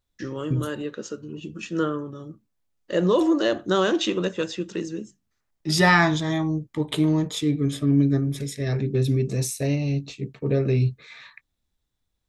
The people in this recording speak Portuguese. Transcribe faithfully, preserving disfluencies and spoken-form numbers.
João e Maria Caçadores de Bruxas. Não, não. É novo, né? Não, é antigo, né? Que já assistiu três vezes. Já, já é um pouquinho antigo, se eu não me engano, não sei se é ali dois mil e dezessete, por ali.